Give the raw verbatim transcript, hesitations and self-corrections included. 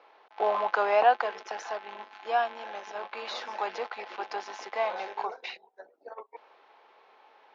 uwo mugabo yaragarutse asaba ya nyemezabwishyu ngo ajye kuyifotoza asigarane kopi